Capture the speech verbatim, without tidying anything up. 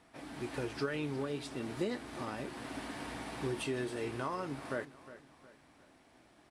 because drain waste in vent pipe, which is a non